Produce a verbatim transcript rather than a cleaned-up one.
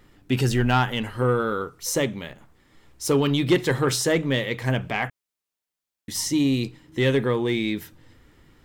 because you're not in her segment. So when you get to her segment, it kind of back. You see the other girl leave,